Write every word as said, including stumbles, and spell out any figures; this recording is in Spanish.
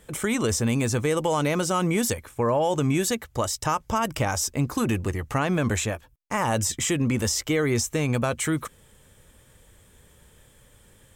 Free listening is available on Amazon Music for all the music plus top podcasts included with your Prime membership. Ads shouldn't be the scariest thing about true crime.